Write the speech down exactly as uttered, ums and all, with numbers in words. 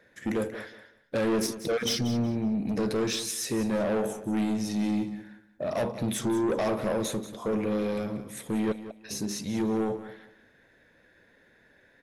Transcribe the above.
Viele äh, jetzt deutschen, in der deutschen Szene auch Reezy, äh, ab und zu arg außer Kontrolle, früher S S I O.